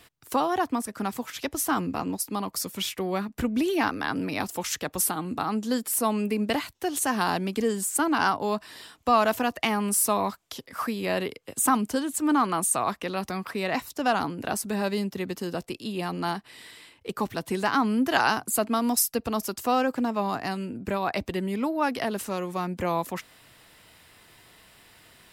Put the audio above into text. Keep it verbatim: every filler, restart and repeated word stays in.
För att man ska kunna forska på samband måste man också förstå problemen med att forska på samband. Lite som din berättelse här med grisarna. Och bara för att en sak sker samtidigt som en annan sak eller att de sker efter varandra så behöver ju inte det betyda att det ena är kopplat till det andra. Så att man måste på något sätt, för att kunna vara en bra epidemiolog eller för att vara en bra forskare,